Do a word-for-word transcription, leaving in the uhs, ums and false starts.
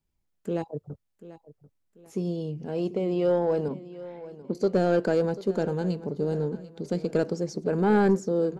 claro, sí, ahí te dio, bueno, justo te ha dado el cabello más chucarmani, porque bueno, tú sabes que Kratos es Superman,